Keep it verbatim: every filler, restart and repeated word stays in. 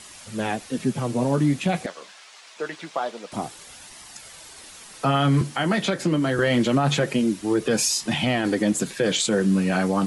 Matt, if your Tom's on order, you check ever? thirty-two point five in the pot. Um, I might check some of my range. I'm not checking with this hand against a fish, certainly. I want